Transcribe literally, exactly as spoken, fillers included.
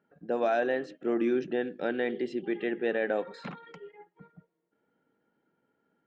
The violence produced an unanticipated paradox.